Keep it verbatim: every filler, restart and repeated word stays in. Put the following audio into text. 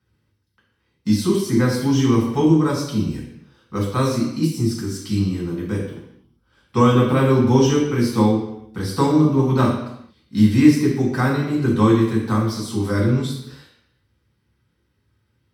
Исус сега служи в по-добра скиния, в тази истинска скиния на небето. Той е направил Божия престол, престол на благодат, и вие сте поканени да дойдете там с увереност,